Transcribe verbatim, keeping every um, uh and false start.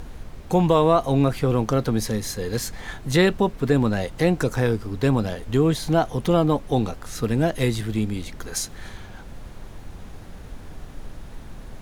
こんばんは。音楽評論家の富澤一世です。 ジェイポップ でもない演歌歌謡曲でもない良質な大人の音楽、それがエイジフリーミュージックです。